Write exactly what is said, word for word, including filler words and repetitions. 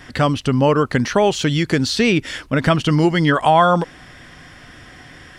it comes to motor control, so you can see when it comes to moving your arm